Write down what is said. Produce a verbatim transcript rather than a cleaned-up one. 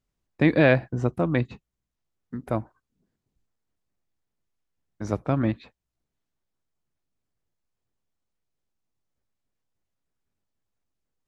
Tem, é, exatamente. Então, exatamente.